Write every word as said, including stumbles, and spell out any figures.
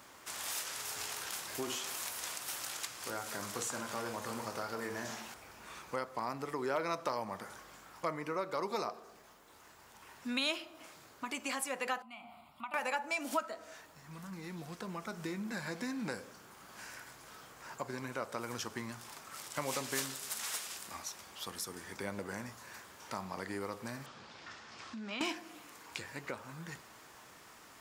Push ඔයා campus යන කාලේ මටම කතා කරේ නෑ. ඔයා පාන්දරට උයාගෙනත් ආවා මට. ඔයා මීට වඩා ගරු කළා. මේ මට ඉතිහාසෙ වැදගත් නෑ. මට වැදගත් මේ මොහොත. එහෙමනම් මේ මොහොත මට දෙන්න හැදෙන්න. අපි දැන් හෙට අත්අල්ලගෙන shopping යමු. හැමෝටම පේන්න. ආ sorry sorry හෙට යන්න බෑනේ. තාම මලගේ ඉවරත් නෑනේ. මේ කෑ ගහන්නේ